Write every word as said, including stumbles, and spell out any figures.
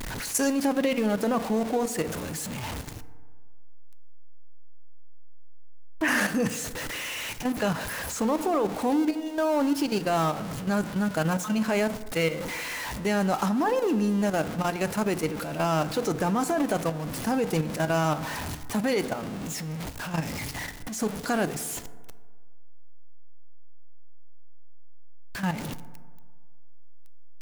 普通に食べれるようになったのは高校生とかですね。なんかその頃コンビニのおにぎりが な, なんか謎に流行って、であのあまりにみんなが周りが食べてるからちょっと騙されたと思って食べてみたら食べれたんですよね。はい、そっからです。はい。